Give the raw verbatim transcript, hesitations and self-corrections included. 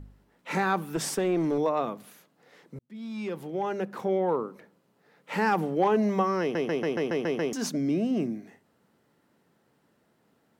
Have the same love. Be of one accord. Have one mind. What does this mean?